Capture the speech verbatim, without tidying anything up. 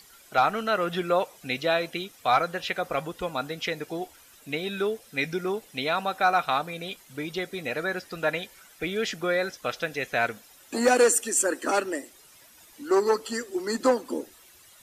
రానున్న రోజుల్లో నిజాయితీ, పారదర్శక ప్రభుత్వం అందించేందుకు నీళ్లు, నిధులు, నియామకాల హామీని బీజేపీ నెరవేరుస్తుందని పీయూష్ గోయల్ స్పష్టం చేశారు. टीआरएस की सरकार ने लोगों की उम्मीदों को